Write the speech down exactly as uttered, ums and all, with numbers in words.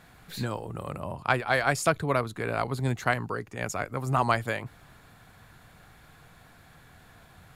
No, no, no. I, I, I stuck to what I was good at. I wasn't going to try and break dance. I, that was not my thing.